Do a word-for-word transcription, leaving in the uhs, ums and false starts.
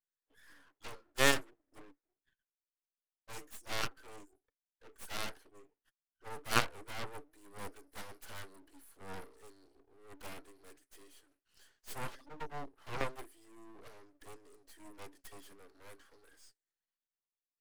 Exactly, exactly, exactly. So that that would be where the downtime would be for in regarding meditation. So how long how long have you um, been into meditation or mindfulness?